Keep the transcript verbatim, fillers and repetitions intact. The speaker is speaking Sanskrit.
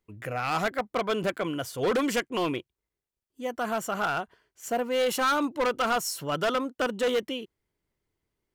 ग्राहकप्रबन्धकं न सोढुं शक्नोमि, यतः सः सर्वेषां पुरतः स्वदलं तर्जयति।